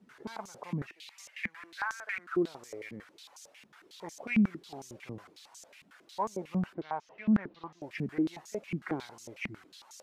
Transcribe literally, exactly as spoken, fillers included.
forma come se fosse un dare ed un avere. E quindi il punto. Ogni nostra azione produce degli effetti karmici.